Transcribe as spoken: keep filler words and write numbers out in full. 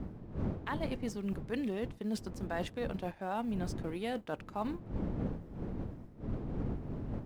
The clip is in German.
Alle Episoden gebündelt findest du zum Beispiel unter hör Bindestrich korea Punkt com